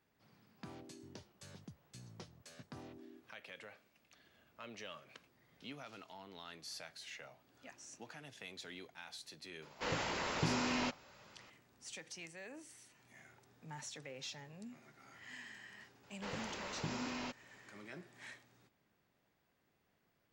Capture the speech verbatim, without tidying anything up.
Hi, Kedra. I'm John. You have an online sex show. Yes. What kind of things are you asked to do? Stripteases. Yeah. Masturbation. Oh, my God. Anal penetration. Come again?